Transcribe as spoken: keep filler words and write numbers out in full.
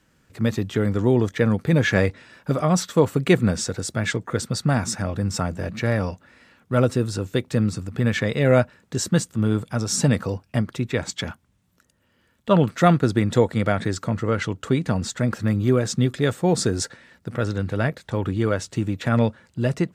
committed during the rule of General Pinochet, have asked for forgiveness at a special Christmas Mass held inside their jail. Relatives of victims of the Pinochet era dismissed the move as a cynical, empty gesture. Donald Trump has been talking about his controversial tweet on strengthening U S nuclear forces. The president-elect told a U S T V channel, "Let it